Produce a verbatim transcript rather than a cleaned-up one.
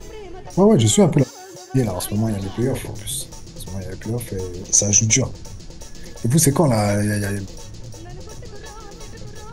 Ouais, ouais, je suis un peu là. là. En ce moment, il y a les playoffs en plus. En ce moment, il y a les playoffs et ça joue dur. Et vous, c'est quand là? Il y a, il y a-